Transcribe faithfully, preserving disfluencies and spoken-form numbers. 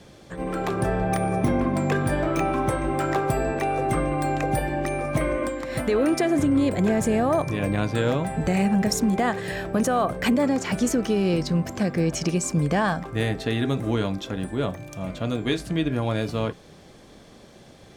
네, 오영철 선생님 안녕하세요. 네, 안녕하세요. 네, 반갑습니다. 먼저 간단한 자기소개 좀 부탁을 드리겠습니다. 네, 제 이름은 오영철이고요. 어, 저는 웨스트미드 병원에서